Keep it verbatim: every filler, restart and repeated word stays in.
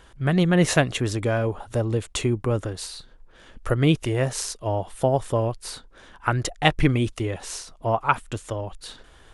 Many, many centuries ago, there lived two brothers, Prometheus, or Forethought, and Epimetheus, or Afterthought.